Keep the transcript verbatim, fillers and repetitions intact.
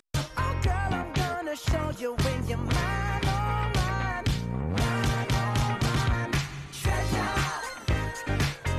Oh girl, I'm gonna show you when you're mine, oh mine, mine, oh mine, treasure.